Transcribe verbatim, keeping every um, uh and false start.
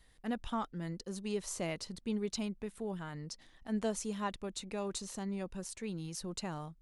An apartment, as we have said, had been retained beforehand, and thus he had but to go to Signor Pastrini's hotel.